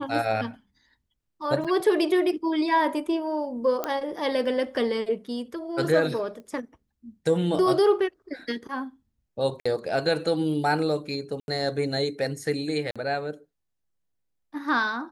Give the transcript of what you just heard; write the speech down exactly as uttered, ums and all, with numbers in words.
हाँ, और वो मतलब छोटी छोटी गोलियां आती थी वो अलग अलग कलर की, तो वो सब अगर बहुत अच्छा लगता था। तुम दो दो रुपए में मिलता था। ओके ओके, अगर तुम मान लो कि तुमने अभी नई पेंसिल ली है, बराबर? हाँ।